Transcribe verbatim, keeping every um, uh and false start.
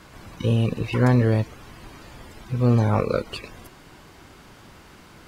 and if you render it, it will now look